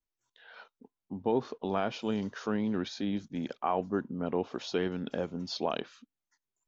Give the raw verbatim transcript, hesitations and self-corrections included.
Both Lashley and Crean received the Albert Medal for saving Evans' life.